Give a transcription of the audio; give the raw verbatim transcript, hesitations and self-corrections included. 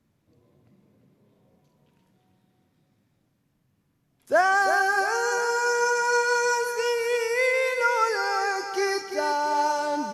تنزيل الكتاب